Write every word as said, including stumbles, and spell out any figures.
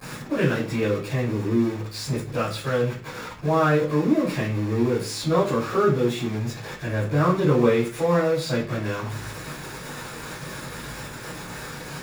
What an ideal kangaroo, sniffed Dot's friend. Why, a real kangaroo would have smelt or heard those humans and have bounded away far out of sight by now.